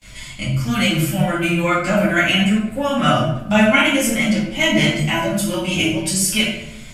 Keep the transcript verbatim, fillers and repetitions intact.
including former New York Governor Andrew Cuomo. By running as an independent, Adams will be able to skip